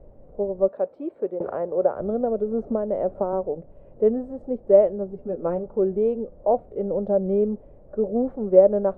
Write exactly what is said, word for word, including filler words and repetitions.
provokativ für den einen oder anderen, aber das ist meine Erfahrung. Denn es ist nicht selten, dass ich mit meinen Kollegen oft in Unternehmen gerufen werde nach